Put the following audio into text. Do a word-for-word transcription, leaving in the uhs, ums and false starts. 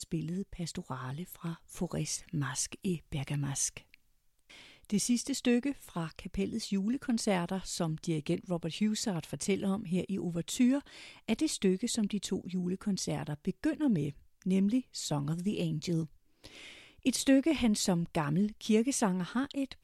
spillet Pastorale fra Forêts Masques et Bergamasques. Det sidste stykke fra kapellets julekoncerter, som dirigent Robert Hussard fortæller om her i Ouverture, er det stykke, som de to julekoncerter begynder med, nemlig Song of the Angel. Et stykke, han som gammel kirkesanger har et